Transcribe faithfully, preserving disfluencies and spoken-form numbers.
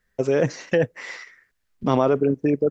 से हमारे प्रिंसिपल